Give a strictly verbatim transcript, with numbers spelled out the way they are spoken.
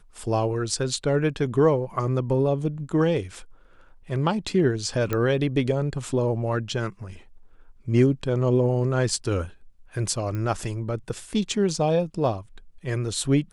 Flowers had started to grow on the beloved grave, and my tears had already begun to flow more gently. Mute and alone I stood, and saw nothing but the features I had loved, and the sweet